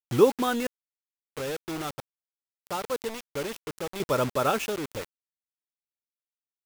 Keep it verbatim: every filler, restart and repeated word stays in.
લોકમાન્ય પ્રયત્નોના સાર્વજનિક ગણેશ ઉત્સવની પરંપરા શરૂ થઈ.